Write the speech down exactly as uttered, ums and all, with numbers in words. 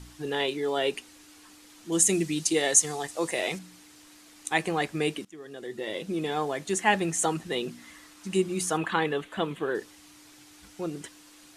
the night, you're like listening to B T S and you're like, okay, I can like make it through another day, you know, like just having something to give you some kind of comfort when the